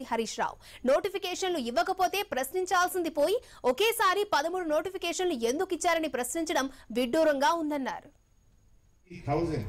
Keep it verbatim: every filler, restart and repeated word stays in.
హరీష్ రావు నోటిఫికేషన్లు ఇవ్వకపోతే ప్రశ్నించాల్సింది పోయి ఒకేసారి పదమూడు నోటిఫికేషన్లు ఎందుకు ఇచ్చారని ప్రశ్నించడం విడ్డూరంగా ఉందన్నారు.